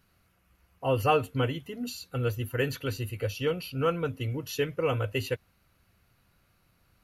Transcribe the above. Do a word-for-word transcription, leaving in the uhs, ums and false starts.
Els Alps Marítims, en les diferents classificacions, no han mantingut sempre la mateixa categoria.